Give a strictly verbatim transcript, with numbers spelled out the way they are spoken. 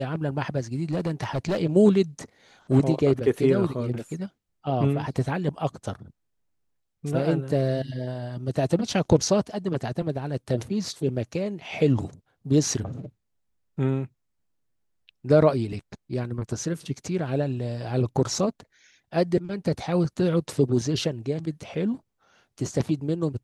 عامله المحبس جديد، لا ده انت هتلاقي مولد ودي حوارات جايبه كده كتيرة ودي جايبه خالص. كده. اه مم. فهتتعلم اكتر. لا فانت أنا ما تعتمدش على الكورسات قد ما تعتمد على التنفيذ في مكان حلو بيصرف. مم. ده رأيي لك، يعني ما تصرفش كتير على ال- على الكورسات قد ما انت تحاول تقعد في بوزيشن جامد حلو تستفيد منه